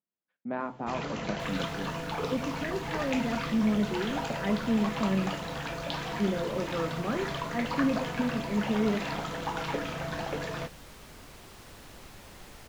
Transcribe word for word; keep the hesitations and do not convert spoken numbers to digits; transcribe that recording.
map out a custom business? It depends how in-depth you want to be. I've seen it fund, you know, over months. I've seen it in periods